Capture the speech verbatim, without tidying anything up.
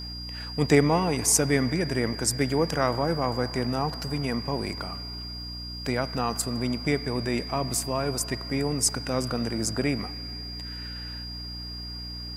Un tie mājas saviem biedriem, kas bija otrā vaivā, vai tie nāktu viņiem palīgā. Tie atnāca un viņi piepildīja abas vaivas tik pilnas, ka tās gandrīz grima.